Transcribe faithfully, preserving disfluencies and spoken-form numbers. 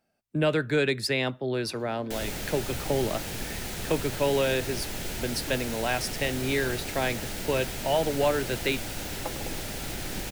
Another good example is around, like, Coca-Cola. Coca-Cola has been spending the last ten years trying to put all the water that they